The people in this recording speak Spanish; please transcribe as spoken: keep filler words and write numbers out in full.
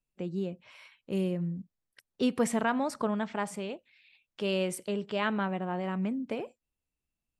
te guíe. Eh, y pues cerramos con una frase que es: el que ama verdaderamente